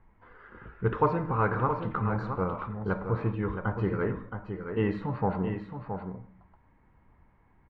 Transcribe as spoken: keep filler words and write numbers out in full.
Le troisième paragraphe, qui commence par la procédure intégrée et sans changement.